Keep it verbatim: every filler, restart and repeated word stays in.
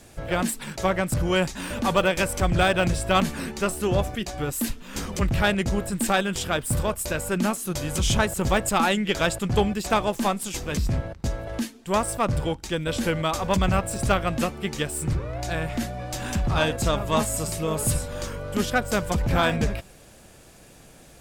Ganz, war ganz cool, aber der Rest kam leider nicht an, dass du offbeat bist und keine guten Zeilen schreibst. Trotz dessen hast du diese Scheiße weiter eingereicht und um dich darauf anzusprechen. Du hast zwar Druck in der Stimme, aber man hat sich daran satt gegessen. Ey, Alter, was ist los? Du schreibst einfach keine